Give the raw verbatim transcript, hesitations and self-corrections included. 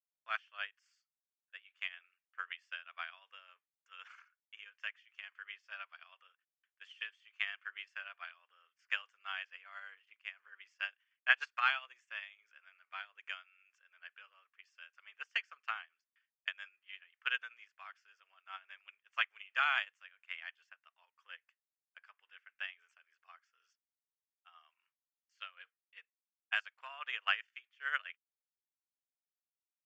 flashlights that you can per V-set. I buy all the, the EOTechs you can per V-set. I buy all the, the shifts you can per V-set. I buy all the skeletonized A Rs you can per V-set. And I just buy all these things, and then I buy all the guns, and then I build all the presets. I mean, this takes some time. And then, you know, you put it in these boxes and whatnot, and then when it's like when you die, it's like, okay, I just have to alt-click a couple different things inside these boxes. Um, so it, it, as a quality of life feature, like,